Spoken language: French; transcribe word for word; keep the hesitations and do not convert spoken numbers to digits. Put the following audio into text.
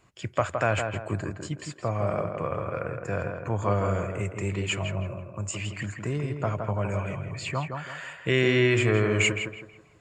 qui partage beaucoup de tips par, euh, de- pour euh, aider les gens en difficulté par rapport à leurs émotions. Et je, je